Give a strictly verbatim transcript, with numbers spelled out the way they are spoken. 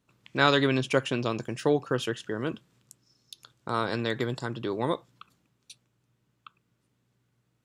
Now they're given instructions on the control cursor experiment, uh, and they're given time to do a warm-up.